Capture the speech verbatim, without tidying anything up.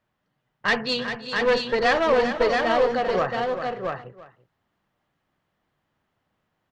Allí, su esperaba un pesado carruaje.